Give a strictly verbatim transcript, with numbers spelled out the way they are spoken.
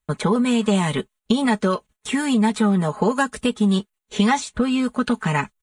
の町名である、飯名と旧飯名町の方角的に東ということから、